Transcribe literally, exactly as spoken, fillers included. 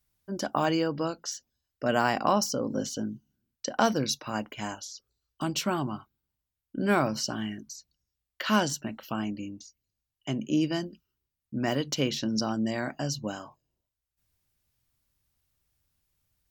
to audiobooks, but I also listen to others' podcasts on trauma, neuroscience, cosmic findings, and even meditations on there as well.